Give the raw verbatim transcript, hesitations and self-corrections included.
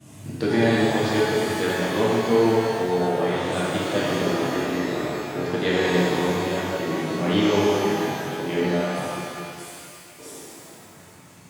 ¿Tú tienes algún concierto que sea favorito o hay algún artista que te gustaría ver en Colombia, que no ha ido, que gustaría ir a